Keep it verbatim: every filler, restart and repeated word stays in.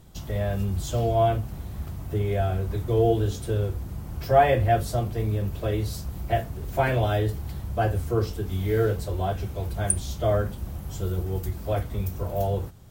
and so on. The uh, the goal is to try and have something in place, have finalized by the first of the year. It's a logical time to start so that we'll be collecting for all of